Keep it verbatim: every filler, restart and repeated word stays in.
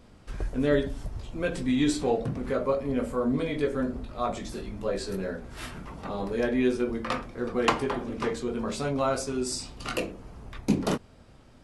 And they're meant to be useful. We've got, you know, for many different objects that you can place in there. Um, the idea is that we, everybody typically takes with them our sunglasses.